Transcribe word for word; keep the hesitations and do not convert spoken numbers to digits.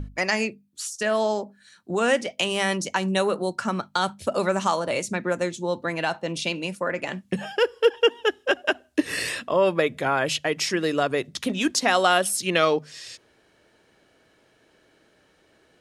And I still would. And I know it will come up over the holidays. My brothers will bring it up and shame me for it again. Oh, my gosh. I truly love it. Can you tell us, you know,